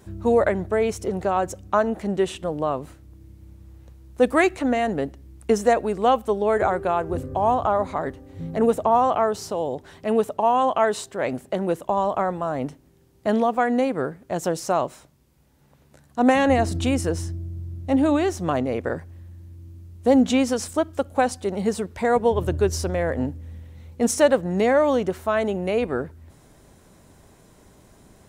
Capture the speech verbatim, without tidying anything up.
who are embraced in God's unconditional love. The great commandment is that we love the Lord our God with all our heart, and with all our soul, and with all our strength, and with all our mind, and love our neighbor as ourselves. A man asked Jesus, "And who is my neighbor?" Then Jesus flipped the question in his parable of the Good Samaritan. Instead of narrowly defining neighbor,